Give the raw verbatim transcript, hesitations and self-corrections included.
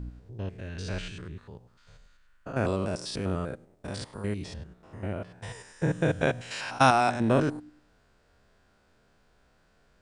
That's actually pretty cool. Oh, that's uh, that's great. Yeah. uh, another